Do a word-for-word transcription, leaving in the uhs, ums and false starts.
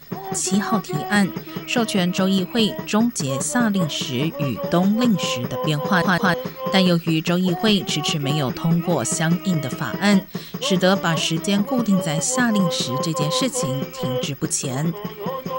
七号提案授权州议会终结夏令时与冬令时的变换，但由于州议会迟迟没有通过相应的法案，使得把时间固定在夏令时这件事情停滞不前。